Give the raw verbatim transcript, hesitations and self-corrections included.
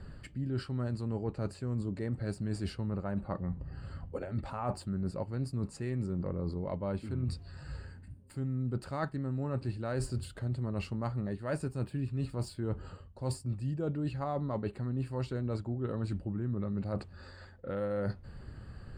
Spiele schon mal in so eine Rotation, so Game Pass-mäßig schon mit reinpacken. Oder ein paar zumindest, auch wenn es nur zehn sind oder so. Aber ich finde, für einen Betrag, den man monatlich leistet, könnte man das schon machen. Ich weiß jetzt natürlich nicht, was für Kosten die dadurch haben, aber ich kann mir nicht vorstellen, dass Google irgendwelche Probleme damit hat, äh,